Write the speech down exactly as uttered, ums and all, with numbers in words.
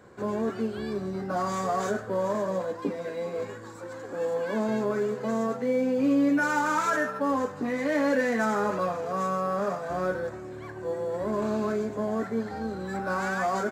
মদিনার পথে ওই মদিনার পথে রে আমার ওই মদিনার